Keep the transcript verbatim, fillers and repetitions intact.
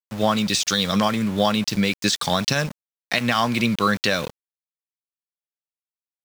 wanting to stream. I'm not even wanting to make this content. And now I'm getting burnt out.